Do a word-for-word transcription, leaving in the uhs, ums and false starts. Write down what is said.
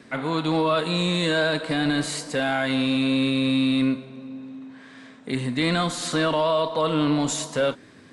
نعبد وإياك نستعين اهدنا الصراط المستقيم